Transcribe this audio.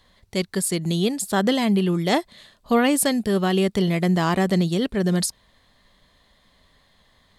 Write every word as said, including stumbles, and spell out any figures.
தெற்கு சிட்னியின் சதர்லாண்டில் உள்ள ஹொரைசன் தேவாலயத்தில் நடந்த ஆராதனையில் பிரதமர்